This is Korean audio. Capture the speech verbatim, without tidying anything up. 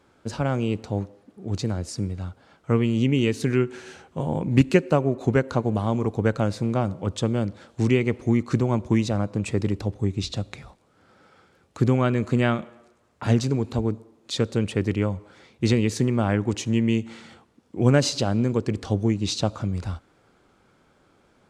사랑이 더욱 오진 않습니다. 여러분 이미 예수를 어, 믿겠다고 고백하고 마음으로 고백하는 순간 어쩌면 우리에게 보이, 그동안 보이지 않았던 죄들이 더 보이기 시작해요. 그동안은 그냥 알지도 못하고 지었던 죄들이요, 이제 예수님을 알고 주님이 원하시지 않는 것들이 더 보이기 시작합니다.